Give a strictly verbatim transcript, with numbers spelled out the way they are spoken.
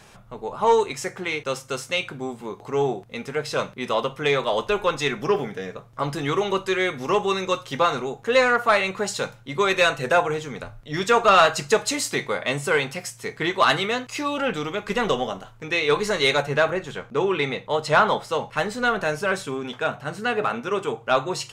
하고 How exactly does the snake move, grow, interaction with other player가 어떨 건지를 물어봅니다. 얘가 아무튼 이런 것들을 물어보는 것 기반으로 clarifying question, 이거에 대한 대답을 해줍니다. 유저가 직접 칠 수도 있고요. answer in text. 그리고 아니면 Q를 누르면 그냥 넘어간다. 근데 여기서는 얘가 대답을 해주죠. no limit. 어 제한 없어. 단순하면 단순할 수 좋으니까 단순하게 만들어줘 라고 시키